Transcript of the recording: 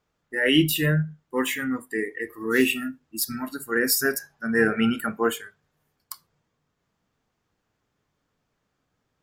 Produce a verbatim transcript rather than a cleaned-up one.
The Haitian portion of the ecoregion is more deforested than the Dominican portion.